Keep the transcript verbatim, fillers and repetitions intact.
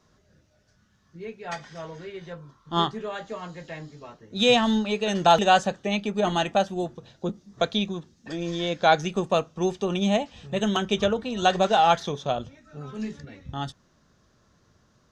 ये कि आठ साल हो गए, ये जब पृथ्वीराज चौहान के टाइम की बात है। ये हम एक अंदाज लगा सकते हैं क्योंकि हमारे पास वो कोई पक्की कोई ये कागजी कोई प्रूफ तो नहीं है, लेकिन मान के चलो कि लगभग आठ सौ साल। हाँ।